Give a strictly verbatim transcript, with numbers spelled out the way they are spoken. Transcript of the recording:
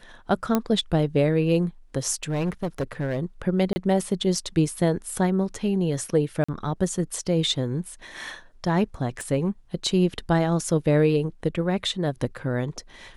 accomplished by varying the strength of the current, permitted messages to be sent simultaneously from opposite stations. Diplexing, achieved by also varying the direction of the current,